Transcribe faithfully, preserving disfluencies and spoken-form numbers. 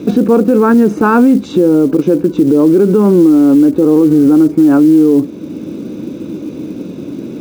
Naš reporter Vanja Savić prošetaće Beogradom. Meteorolozi za danas najavljuju